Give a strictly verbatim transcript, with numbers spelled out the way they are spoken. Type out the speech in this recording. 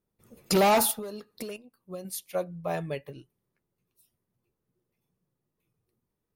Glass will clink when struck by metal.